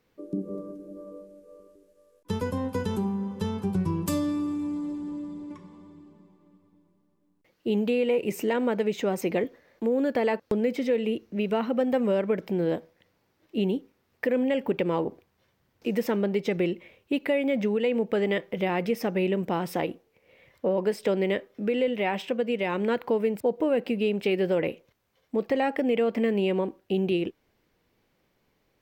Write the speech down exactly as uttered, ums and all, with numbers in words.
ഇന്ത്യയിലെ ഇസ്ലാം മതവിശ്വാസികൾ മൂന്ന് തലാഖ് ഒന്നിച്ചു ചൊല്ലി വിവാഹബന്ധം വേർപെടുത്തുന്നത് ഇനി ക്രിമിനൽ കുറ്റമാകും. ഇത് സംബന്ധിച്ച ബിൽ ഇക്കഴിഞ്ഞ ജൂലൈ മുപ്പതിന് രാജ്യസഭയിലും പാസായി. ഓഗസ്റ്റ് ഒന്നിന് ബില്ലിൽ രാഷ്ട്രപതി രാംനാഥ് കോവിന്ദ് ഒപ്പുവെക്കുകയും ചെയ്തതോടെ മുത്തലാഖ് നിരോധന നിയമം ഇന്ത്യയിൽ